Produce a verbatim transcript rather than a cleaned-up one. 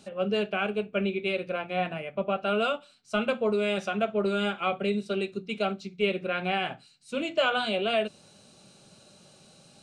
வந்து டார்கெட் பண்ணிக்கிட்டே இருக்கிறாங்க. நான் எப்ப பார்த்தாலும் சண்டை போடுவேன், சண்டை போடுவேன் அப்படின்னு சொல்லி குத்தி காமிச்சுக்கிட்டே இருக்கிறாங்க. சுனிதாலாம் எல்லா இடத்துலயும்